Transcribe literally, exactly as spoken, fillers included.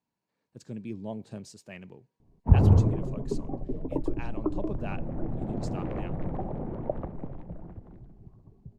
that's going to be long-term sustainable. That's what you need to focus on. And to add on top of that, you need to start now.